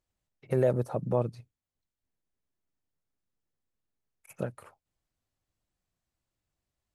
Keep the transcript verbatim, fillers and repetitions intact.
ايه لعبة هبار دي؟ مش فاكره.